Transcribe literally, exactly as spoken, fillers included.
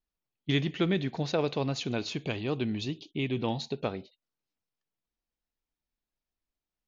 Il est diplômé du Conservatoire national supérieur de musique et de danse de Paris.